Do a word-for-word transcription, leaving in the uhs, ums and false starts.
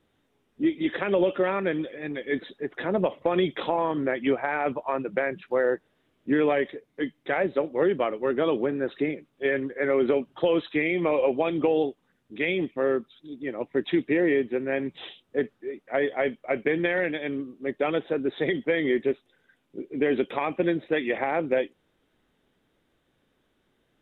you, you kind of look around and, and it's it's kind of a funny calm that you have on the bench where you're like, guys, don't worry about it. We're going to win this game. And, and it was a close game, a, a one-goal game for, you know, for two periods. And then it, it I, I, I've been there, and, and McDonough said the same thing. It just, there's a confidence that you have that